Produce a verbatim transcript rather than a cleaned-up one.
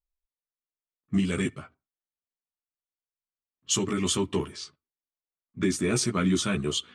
Milarepa. Sobre los autores. Desde hace varios años,